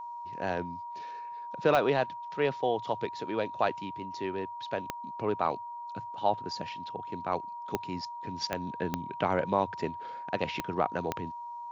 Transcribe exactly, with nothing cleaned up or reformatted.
Um, I feel like we had three or four topics that we went quite deep into. We spent probably about half of the session talking about cookies, consent, and direct marketing. I guess you could wrap them up in